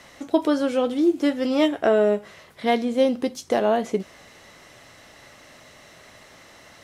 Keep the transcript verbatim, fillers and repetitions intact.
Je vous propose aujourd'hui de venir euh, réaliser une petite... Alors là, c'est...